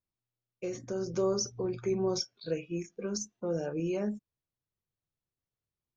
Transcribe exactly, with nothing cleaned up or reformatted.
Estos dos últimos registros todavía